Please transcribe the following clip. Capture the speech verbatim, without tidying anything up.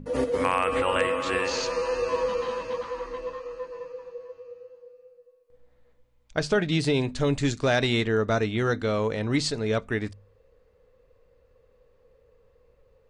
I started using Tone two's Gladiator about a year ago and recently upgraded